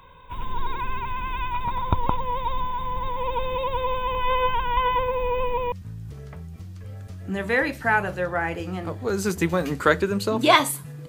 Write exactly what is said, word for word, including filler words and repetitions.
And they're very proud of their riding. And oh, what is this? He went and corrected himself? Yes.